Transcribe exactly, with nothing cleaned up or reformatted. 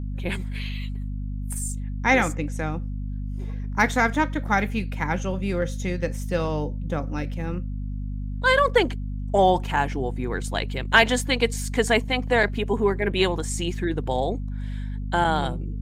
Cameron. I don't think so. Actually, I've talked to quite a few casual viewers too that still don't like him. I don't think all casual viewers like him. I just think it's because I think there are people who are going to be able to see through the bull. Um,